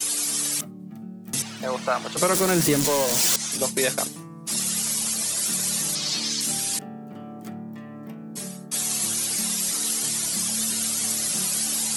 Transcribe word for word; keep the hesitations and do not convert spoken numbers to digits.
Me gustaba mucho, pero con el tiempo los fui dejando.